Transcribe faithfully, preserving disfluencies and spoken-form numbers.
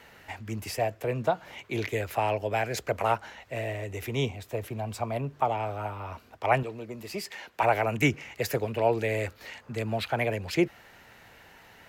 vint-i-set trenta, i el que fa el govern és preparar, eh, definir aquest finançament per, a, per l'any dos mil vint-i-sis per a garantir aquest control de, de mosca negra i mosquit.